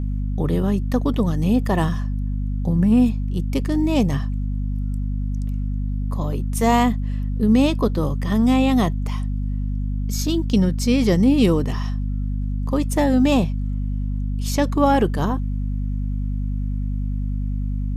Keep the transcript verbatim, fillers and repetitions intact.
俺は行ったことがねえからおめえ行ってくんねえな。こいつはうめえことを考えやがった。新規の知恵じゃねえようだ。こいつはうめえ。ひしゃくはあるか？